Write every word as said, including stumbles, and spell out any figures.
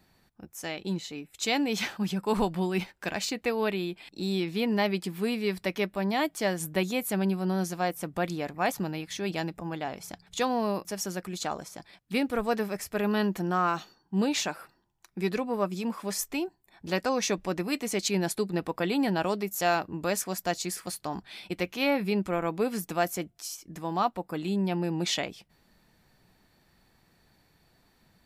Це інший вчений, у якого були кращі теорії. І він навіть вивів таке поняття, здається, мені воно називається бар'єр Вайсмана, якщо я не помиляюся. В чому це все заключалося? Він проводив експеримент на мишах, відрубував їм хвости, для того, щоб подивитися, чи наступне покоління народиться без хвоста чи з хвостом. І таке він проробив з двадцятьма поколіннями мишей.